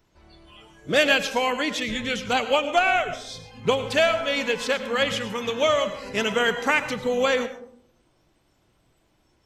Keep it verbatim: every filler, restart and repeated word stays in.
Man, that's far-reaching. You just, that one verse. Don't tell me that separation from the world in a very practical way